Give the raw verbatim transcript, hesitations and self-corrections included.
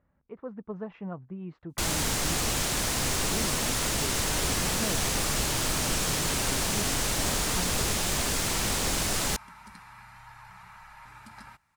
It was the possession of these two kinds of people.